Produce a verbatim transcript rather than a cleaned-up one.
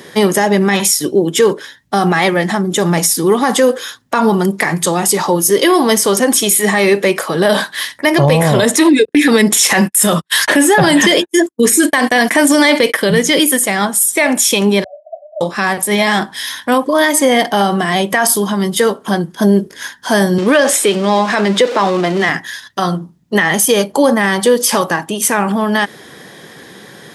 没有在那边卖食物，就呃马来人他们就卖食物的话，就帮我们赶走那些猴子，因为我们手上其实还有一杯可乐，那个杯可乐就没有被他们抢走，哦、可是他们就一直虎视眈眈的看住那一杯可乐，就一直想要向前也走哈这样，然后过那些呃马来大叔他们就很很很热心哦，他们就帮我们拿嗯、呃、拿那些棍啊，就敲打地上，然后那。